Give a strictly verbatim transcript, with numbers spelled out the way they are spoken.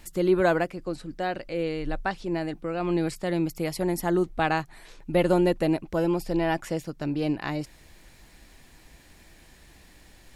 Este libro habrá que consultar eh, la página del Programa Universitario de Investigación en Salud para ver dónde ten- podemos tener acceso también a esto.